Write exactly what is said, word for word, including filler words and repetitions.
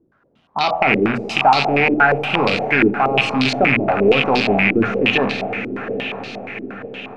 阿拜雷西达多埃特是巴西圣保罗州的一个市镇。